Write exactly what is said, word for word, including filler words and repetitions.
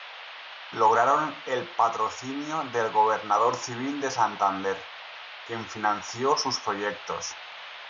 Lograron el patrocinio del gobernador civil de Santander, quien financió sus proyectos.